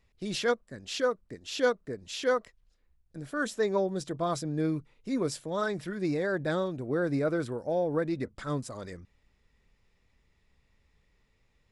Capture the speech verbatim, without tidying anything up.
He shook and shook and shook and shook, and the first thing old Mister Possum knew, he was flying through the air down to where the others were all ready to pounce on him.